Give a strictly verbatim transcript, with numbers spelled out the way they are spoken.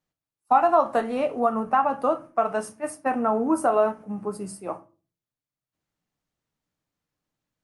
Fora del taller ho anotava tot per després fer-ne ús a la composició.